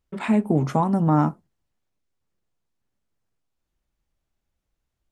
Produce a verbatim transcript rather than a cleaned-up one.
拍古装的吗？